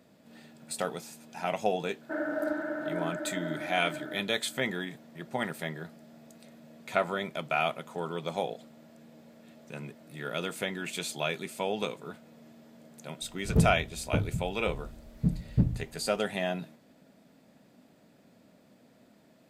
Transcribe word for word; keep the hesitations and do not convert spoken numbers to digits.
Start with how to hold it. You want to have your index finger, your pointer finger, covering about a quarter of the hole. Then your other fingers just slightly fold over. Don't squeeze it tight, just slightly fold it over. Take this other hand,